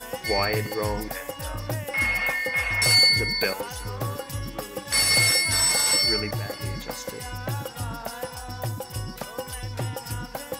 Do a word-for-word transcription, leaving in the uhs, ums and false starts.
wired wrong, and um, the bells were really, really badly adjusted.